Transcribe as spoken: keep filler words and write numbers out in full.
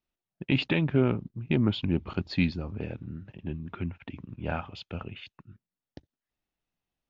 Ich denke, hier müssen wir präziser werden in den künftigen Jahresberichten.